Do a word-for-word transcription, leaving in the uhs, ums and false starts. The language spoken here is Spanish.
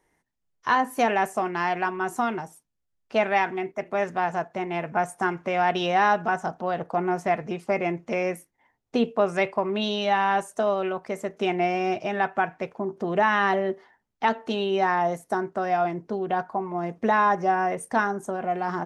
hacia la zona del Amazonas, que realmente pues vas a tener bastante variedad, vas a poder conocer diferentes tipos de comidas, todo lo que se tiene en la parte cultural, actividades tanto de aventura como de playa, descanso, de relajación.